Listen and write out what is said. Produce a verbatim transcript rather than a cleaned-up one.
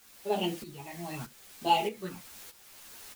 Barranquilla, la nueva. ¿Vale? Bueno.